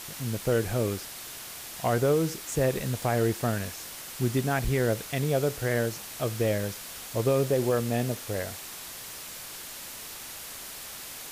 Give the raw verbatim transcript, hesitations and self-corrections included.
in the third hose, are those said in the fiery furnace. We did not hear of any other prayers of theirs, although they were men of prayer.